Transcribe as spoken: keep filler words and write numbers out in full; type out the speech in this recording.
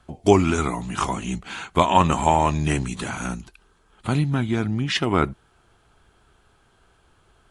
قله را می‌خواهیم و آنها نمی‌دهند. ولی مگر می‌شود